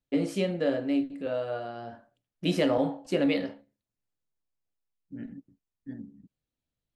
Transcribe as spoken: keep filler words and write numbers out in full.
原先的那个李显龙见了面的。嗯嗯。